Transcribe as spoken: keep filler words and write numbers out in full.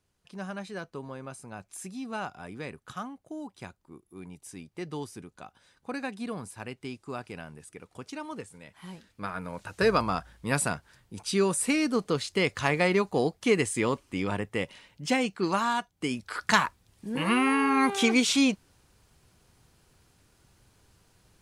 先の話だと思いますが、次はいわゆる観光客についてどうするか、これが議論されていくわけなんですけど、こちらもですね、はい、まあ、あの例えばまあ皆さん一応制度として海外旅行 OK ですよって言われて、じゃあ行くわーって行くか、うーん厳しい